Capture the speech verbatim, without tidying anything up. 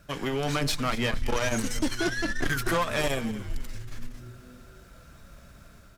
We won't mention that yet, but um, we've got um.